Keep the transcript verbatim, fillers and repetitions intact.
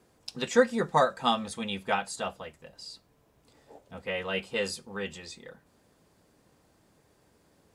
The trickier part comes when you've got stuff like this. Okay, like his ridges here.